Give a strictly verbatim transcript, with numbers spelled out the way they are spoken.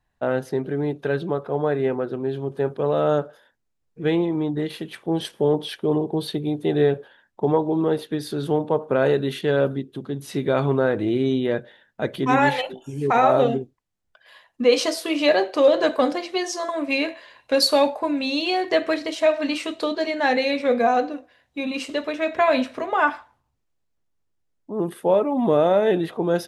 ela sempre me traz uma calmaria, mas ao mesmo tempo ela vem e me deixa tipo uns pontos que eu não consigo entender. Como algumas pessoas vão pra praia, deixa a bituca de cigarro na areia, aquele Ah, lixo nem fala. jogado. Deixa a sujeira toda. Quantas vezes eu não vi? O pessoal comia, depois deixava o lixo todo ali na areia jogado. E o lixo depois vai pra onde? Pro mar. Um Fora o mar, eles começam